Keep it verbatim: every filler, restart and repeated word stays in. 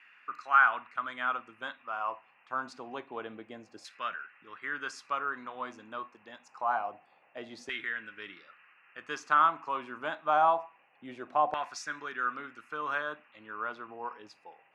or cloud coming out of the vent valve turns to liquid and begins to sputter. You'll hear this sputtering noise and note the dense cloud as you see here in the video. At this time, close your vent valve, use your pop-off assembly to remove the fill head, and your reservoir is full.